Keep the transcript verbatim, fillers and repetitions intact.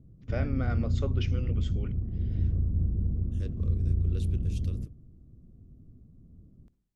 فاهم، ما ما تصدش منه بسهوله. حلو قوي ده، جلاش بالقشطه.